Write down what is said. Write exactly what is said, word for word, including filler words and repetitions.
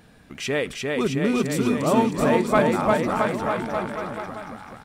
Shape, shape, shape, shape, shape,